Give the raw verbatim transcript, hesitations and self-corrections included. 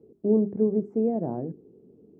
improviserar